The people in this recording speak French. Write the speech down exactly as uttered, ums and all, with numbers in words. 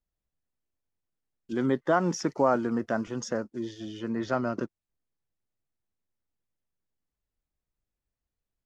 Le méthane, c'est quoi le méthane? Je ne sais, je, je n'ai jamais entendu.